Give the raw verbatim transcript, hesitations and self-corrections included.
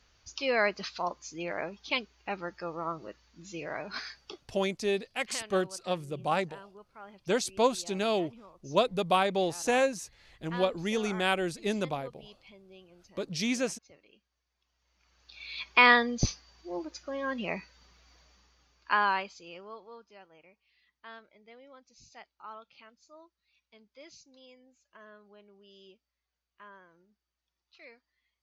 Let's do our default zero. You can't ever go wrong with zero. Appointed experts of the Bible. Uh, we'll They're supposed to know what the Bible says and um, what really so matters in the Bible. But Jesus... And, well, what's going on here? Ah, I see. We'll, we'll do that later. Um, and then we want to set auto cancel. And this means um, when we... Um, true.